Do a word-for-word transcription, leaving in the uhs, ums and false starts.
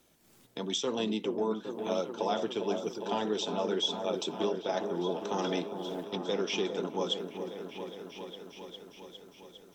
And we certainly need to work uh, collaboratively with the Congress and others uh, to build back the rural economy in better shape than it was.